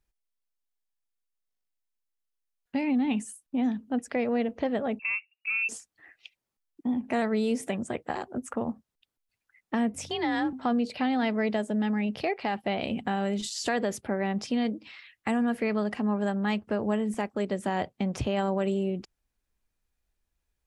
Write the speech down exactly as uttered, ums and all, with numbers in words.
Very nice. Yeah, that's a great way to pivot. Like, uh, gotta reuse things like that. That's cool. Uh, Tina, Palm Beach County Library does a memory care cafe. Uh, they just started this program. Tina, I don't know if you're able to come over the mic, but what exactly does that entail? What do you do?